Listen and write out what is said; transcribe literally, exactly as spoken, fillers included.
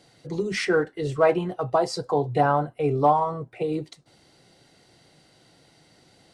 blue shirt is riding a bicycle down a long paved